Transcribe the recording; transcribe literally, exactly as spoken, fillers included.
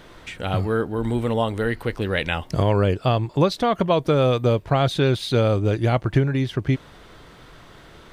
Uh, mm. We're we're moving along very quickly right now. All right. Um, let's talk about the the process, uh, the, the opportunities for people.